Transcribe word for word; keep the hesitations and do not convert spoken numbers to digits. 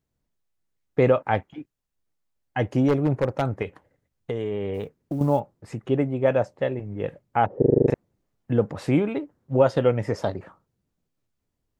Pero aquí, aquí hay algo importante. Eh, uno, si quiere llegar a Challenger, hace lo posible o hace lo necesario.